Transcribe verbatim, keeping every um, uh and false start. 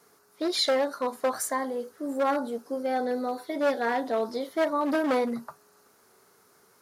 Fisher renforça les pouvoirs du gouvernement fédéral dans différents domaines.